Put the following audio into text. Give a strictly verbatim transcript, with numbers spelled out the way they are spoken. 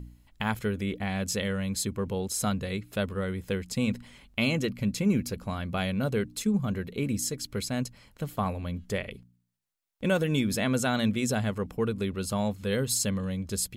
After the ads airing Super Bowl Sunday, February thirteenth, and it continued to climb by another two hundred eighty-six percent the following day. In other news, Amazon and Visa have reportedly resolved their simmering dispute.